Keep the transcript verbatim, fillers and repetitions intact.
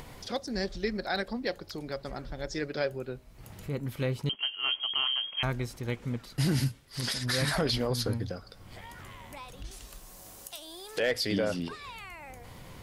trotzdem eine Hälfte Leben mit einer Kombi abgezogen gehabt am Anfang, als jeder B drei wurde. Wir hätten vielleicht nicht Tages direkt mit, mit dem Werk. Habe ich mir auch so gedacht. Dex wieder. Easy.